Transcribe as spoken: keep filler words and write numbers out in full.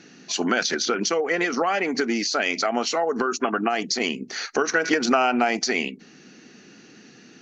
So message. And so in his writing to these saints, I'm going to start with verse number nineteen. First Corinthians nine nineteen.